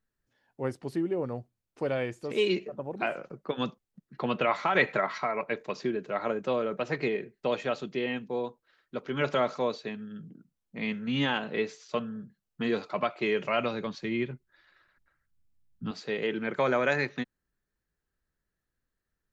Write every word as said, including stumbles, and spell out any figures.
¿O es posible o no? Fuera de estas Sí, plataformas. ah, como, como trabajar es trabajar, es posible trabajar de todo. Lo que pasa es que todo lleva su tiempo. Los primeros trabajos en, en I A es, son medios capaz que raros de conseguir. No sé, el mercado laboral es